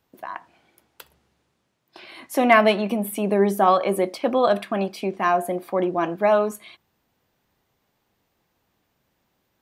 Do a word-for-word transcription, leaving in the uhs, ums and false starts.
that. So now that you can see the result is a tibble of twenty-two thousand forty-one rows,